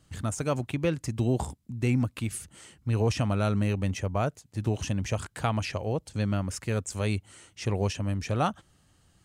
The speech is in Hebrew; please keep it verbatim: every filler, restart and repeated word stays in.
נכנס. אגב, הוא קיבל תדרוך די מקיף מראש המל"ל מאיר בן שבת, תדרוך שנמשך כמה שעות, ומהמזכיר הצבאי של ראש הממשלה.